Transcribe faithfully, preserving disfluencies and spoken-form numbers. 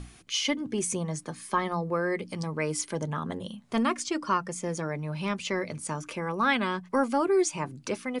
shouldn't be seen as the final word in the race for the nominee. The next two caucuses are in New Hampshire and South Carolina, where voters have different